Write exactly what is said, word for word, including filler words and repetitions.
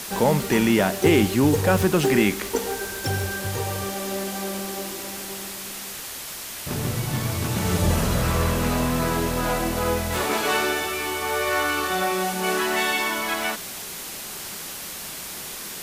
κομ.au κάθετος Greek.